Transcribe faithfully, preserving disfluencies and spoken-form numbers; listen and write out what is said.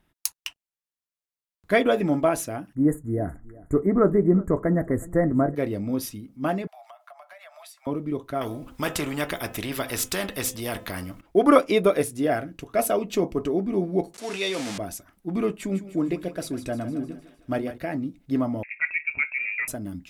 Ka idwa dhi Mombasa gi S G R, to ibiro dhi gi mtoka nyaka e stand mar gari ya mosi, mane boma kama gari ya mosi moro biro kawu materu nyaka Athi River e stand S G R kanyo. Ubiro idho S G R to kasa uchopo to ubiro wuok kurieyo Mombasa. Ubiro chung kuonde kaka Sultan Ahmud, Mariakani gi mamoko. Sanam